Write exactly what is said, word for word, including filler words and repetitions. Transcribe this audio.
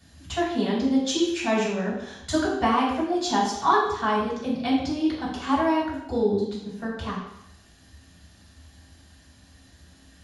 her hand, and the chief treasurer took a bag from the chest, untied it, and emptied a cataract of gold into the fur cap.